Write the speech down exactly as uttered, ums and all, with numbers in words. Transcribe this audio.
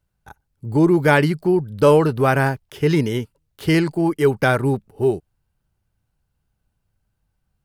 गोरुगाडीको दौडद्वारा खेलिने खेलको एउटा रूप हो।